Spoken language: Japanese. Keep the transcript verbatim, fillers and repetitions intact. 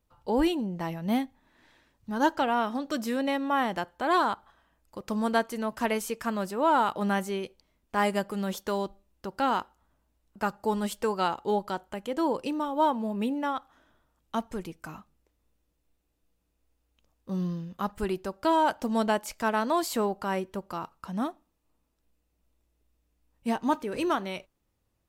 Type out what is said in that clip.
多いんだよね。まあ、だからほんとじゅうねんまえだったらこう友達の彼氏彼女は同じ大学の人とか学校の人が多かったけど、今はもうみんなアプリか。うん、アプリとか友達からの紹介とかかな。いや待ってよ、今ね